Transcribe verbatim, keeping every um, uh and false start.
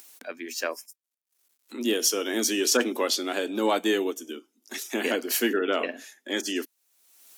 of yourself? Yeah, so to answer your second question, I had no idea what to do. I yeah. had to figure it out. Yeah. Answer your